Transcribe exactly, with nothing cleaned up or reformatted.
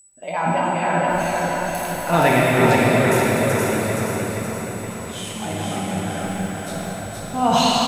I don't think it is. Oh.